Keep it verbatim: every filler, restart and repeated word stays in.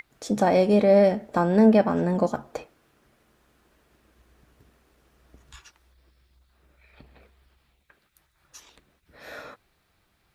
진짜 아기를 낳는 게 맞는 것 같아.